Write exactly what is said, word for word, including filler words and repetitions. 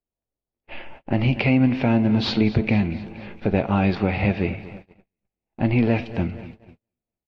And he came and found them asleep again, for their eyes were heavy. And he left them.